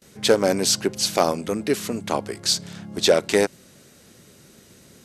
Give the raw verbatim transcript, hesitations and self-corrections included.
which are manuscripts found on different topics, which are carefully